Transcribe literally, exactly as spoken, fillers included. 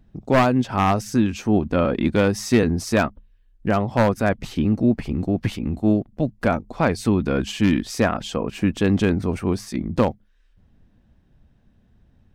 观察四处的一个现象，然后再评估评估评估，不敢快速的去下手，去真正做出行动。